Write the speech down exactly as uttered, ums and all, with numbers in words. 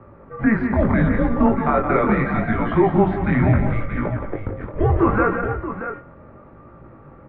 Descubre el mundo a través de los ojos de un niño. Punto